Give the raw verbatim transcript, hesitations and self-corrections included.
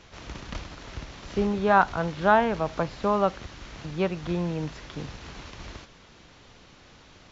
семья анджаева поселок ергенинский